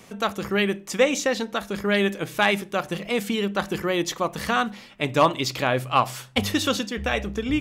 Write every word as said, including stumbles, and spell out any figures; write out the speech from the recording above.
tachtig rated, twee zesentachtig rated, een vijfentachtig en vierentachtig rated squad te gaan. En dan is Cruyff af. En dus was het weer tijd om te leaken.